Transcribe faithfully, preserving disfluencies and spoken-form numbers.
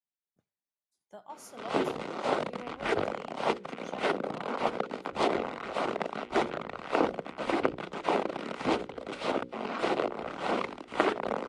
The Ocelot, who were with the Jaguar,